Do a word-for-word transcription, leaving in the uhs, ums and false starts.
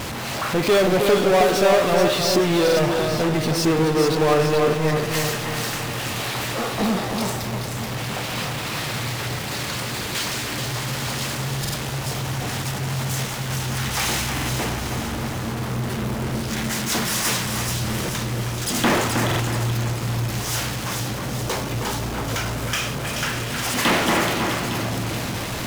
Again, we'll flick the lights out, and I'll let you see, uh, maybe you can see a little bit of lighting out here.